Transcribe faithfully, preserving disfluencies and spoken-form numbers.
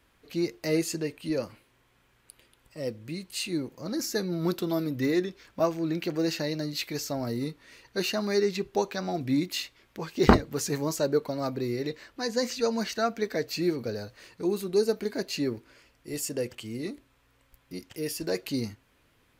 Que é esse daqui, ó. É Bitiu. Eu nem sei muito o nome dele, mas o link eu vou deixar aí na descrição aí. Eu chamo ele de Pokémon Beach, porque vocês vão saber quando eu abrir ele. Mas antes de eu mostrar o aplicativo, galera, eu uso dois aplicativos. Esse daqui e esse daqui.